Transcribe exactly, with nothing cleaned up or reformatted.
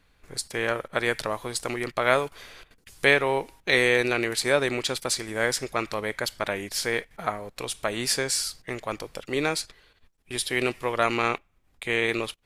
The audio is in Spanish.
Este área de trabajo sí está muy bien pagado, pero eh, en la universidad hay muchas facilidades en cuanto a becas para irse a otros países en cuanto terminas. Yo estoy en un programa que nos